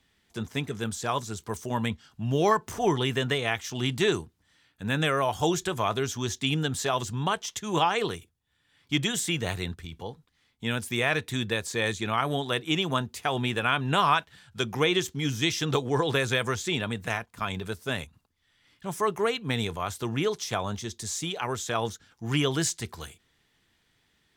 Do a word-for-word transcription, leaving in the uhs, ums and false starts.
and think of themselves as performing more poorly than they actually do. And then there are a host of others who esteem themselves much too highly. You do see that in people. You know, it's the attitude that says, you know, I won't let anyone tell me that I'm not the greatest musician the world has ever seen. I mean, that kind of a thing. You know, for a great many of us, the real challenge is to see ourselves realistically.